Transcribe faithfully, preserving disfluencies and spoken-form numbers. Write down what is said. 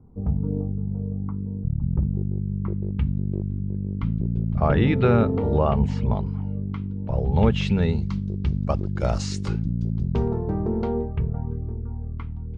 Аида Ланцман. Полночный подкаст.